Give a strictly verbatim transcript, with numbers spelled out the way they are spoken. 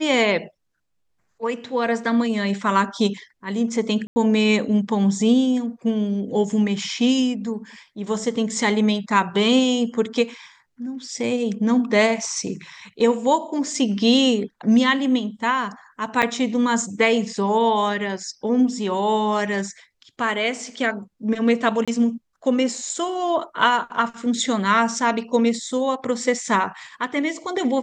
é oito horas da manhã e falar que ali você tem que comer um pãozinho com ovo mexido e você tem que se alimentar bem, porque não sei, não desce. Eu vou conseguir me alimentar a partir de umas dez horas, onze horas, que parece que a- meu metabolismo começou a, a funcionar, sabe? Começou a processar. Até mesmo quando eu vou